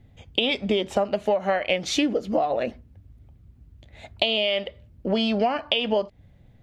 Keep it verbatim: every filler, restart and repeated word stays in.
it did something for her and she was bawling. And we weren't able